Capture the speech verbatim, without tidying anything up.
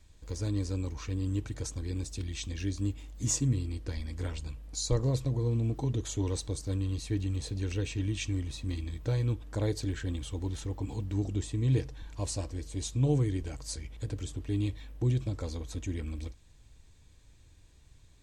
Наказание за нарушение неприкосновенности личной жизни и семейной тайны граждан. Согласно Уголовному кодексу, распространение сведений, содержащих личную или семейную тайну, карается лишением свободы сроком от двух до семи лет, а в соответствии с новой редакцией это преступление будет наказываться тюремным законом.